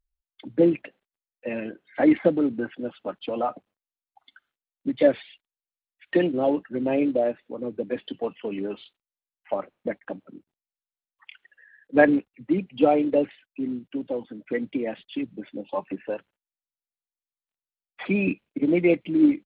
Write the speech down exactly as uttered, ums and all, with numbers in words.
built a sizable business for Chola, which has still now remained as one of the best portfolios for that company. When Deep joined us in two thousand twenty as Chief Business Officer, he immediately